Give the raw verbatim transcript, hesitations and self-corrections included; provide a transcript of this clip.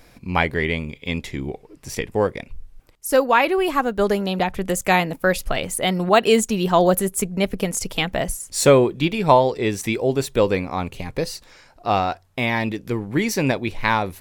migrating into the state of Oregon. So why do we have a building named after this guy in the first place? And what is D D Hall? What's its significance to campus? So D D Hall is the oldest building on campus. Uh, and the reason that we have